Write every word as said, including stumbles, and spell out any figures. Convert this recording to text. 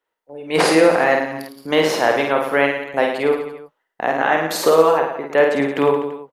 We miss you and miss having a friend like you. And I'm so happy that you too